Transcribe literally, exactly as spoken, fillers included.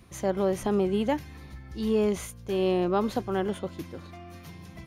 hacerlo de esa medida y este vamos a poner los ojitos.